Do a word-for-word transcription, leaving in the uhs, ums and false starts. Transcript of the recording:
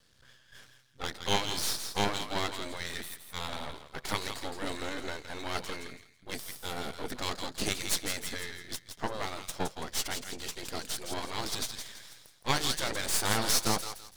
Like I was, I was working with uh, a company called Real Movement and working with, uh, with a guy called Keegan Smith, who's probably one of the top like strength conditioning coaches in the world. And I was just, I was just doing a bit of sales stuff,